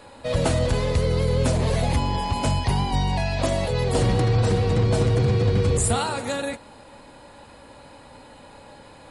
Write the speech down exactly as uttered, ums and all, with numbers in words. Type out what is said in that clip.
सागर